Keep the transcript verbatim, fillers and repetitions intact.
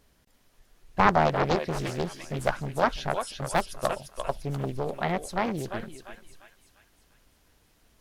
Dabei bewegte sie sich in Sachen Wortschatz und Satzbau auf dem Niveau einer Zweijährigen.